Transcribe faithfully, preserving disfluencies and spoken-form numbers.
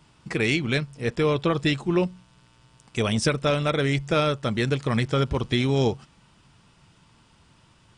Increíble. Este otro artículo que va insertado en la revista también del cronista deportivo